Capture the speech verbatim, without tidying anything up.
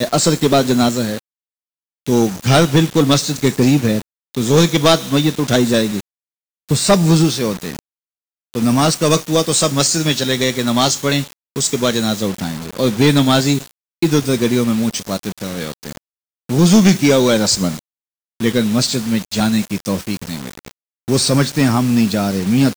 असर के बाद जनाजा है तो घर बिल्कुल मस्जिद के करीब है, तो जोहर के बाद मैयत उठाई जाएगी, तो सब वुजू से होते हैं। तो नमाज का वक्त हुआ तो सब मस्जिद में चले गए कि नमाज पढ़ें, उसके बाद जनाजा उठाएंगे, और बेनमाजी इधर उधर गलियों में मुंह छुपाते फिर रहे होते हैं। वुजू भी किया हुआ है रस्मन, लेकिन मस्जिद में जाने की तौफीक नहीं मिली। वो समझते हैं हम नहीं जा रहे, मियाँ